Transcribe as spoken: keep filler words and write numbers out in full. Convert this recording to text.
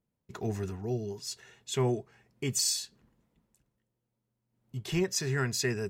over the roles. So it's, you can't sit here and say that